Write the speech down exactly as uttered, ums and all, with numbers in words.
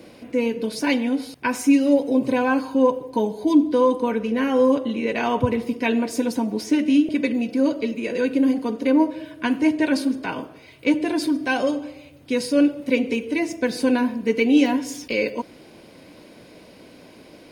De dos años ha sido un trabajo conjunto, coordinado, liderado por el fiscal Marcelo Zambucetti, que permitió el día de hoy que nos encontremos ante este resultado. Este resultado que son treinta y tres personas detenidas, eh,